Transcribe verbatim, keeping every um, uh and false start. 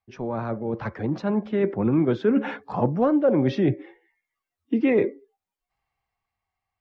좋아하고 다 괜찮게 보는 것을 거부한다는 것이 이게